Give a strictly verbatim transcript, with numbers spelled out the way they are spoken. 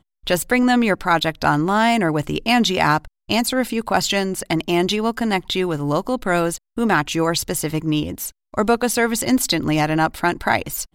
Just bring them your project online or with the Angie app, answer a few questions, and Angie will connect you with local pros who match your specific needs. Or book a service instantly at an upfront price.